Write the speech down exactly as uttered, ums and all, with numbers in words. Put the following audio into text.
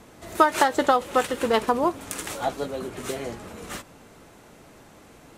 পার্টটা আছে টপ পার্টটা একটু দেখাবো। আচ্ছা ব্যাগ একটু দেখেন।